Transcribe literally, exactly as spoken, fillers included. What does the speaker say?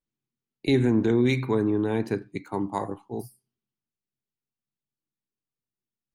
Even the weak when united become powerful.